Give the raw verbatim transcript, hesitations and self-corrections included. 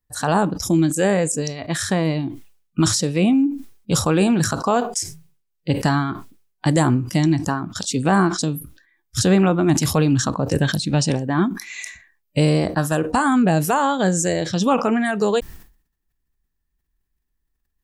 התחלה בתחום הזה זה איך מחשבים יכולים לחקות את האדם, כן? את החשיבה. עכשיו, מחשבים לא באמת יכולים לחקות את החשיבה של האדם, אבל פעם בעבר אז חשבו על כל מיני אלגוריתמים